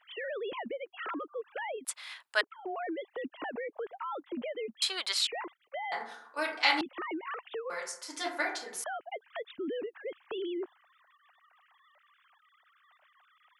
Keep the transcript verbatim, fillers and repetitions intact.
surely have been a comical sight, but poor Mister Tebberk was altogether too distressed then, or at any time afterwards, to divert himself at such ludicrous scenes.